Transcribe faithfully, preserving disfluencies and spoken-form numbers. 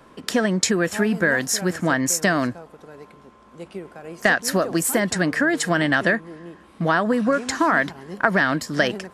killing two or three birds with one stone. That's what we said to encourage one another while we worked hard around Lake